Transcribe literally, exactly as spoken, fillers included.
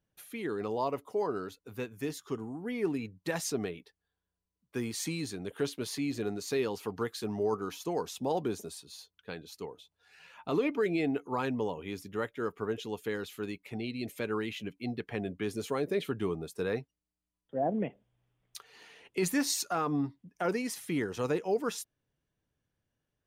fear in a lot of corners that this could really decimate the season, the Christmas season, and the sales for bricks and mortar stores, small businesses kind of stores. Uh, let me bring in Ryan Mallough. He is the Director of Provincial Affairs for the Canadian Federation of Independent Business. Ryan, thanks for doing this today. For having me. Is this, um, are these fears, are they over